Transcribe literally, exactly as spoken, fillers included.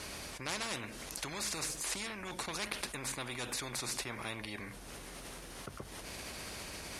Nein, nein, du musst das Ziel nur korrekt ins Navigationssystem eingeben.